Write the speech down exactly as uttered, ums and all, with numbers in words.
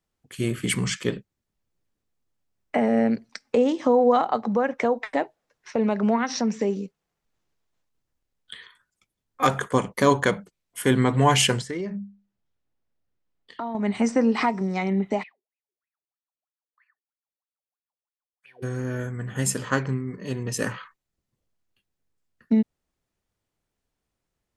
اوكي، مفيش مشكلة. آم، ايه هو اكبر كوكب في المجموعة الشمسية؟ أكبر كوكب في المجموعة الشمسية؟ اه، من حيث الحجم يعني المساحة. آه، من حيث الحجم المساحة.